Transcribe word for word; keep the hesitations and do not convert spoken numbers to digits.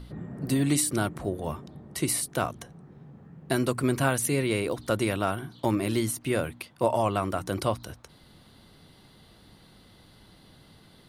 Du lyssnar på Tystad. En dokumentärserie i åtta delar om Elise Björk och Arlanda-attentatet.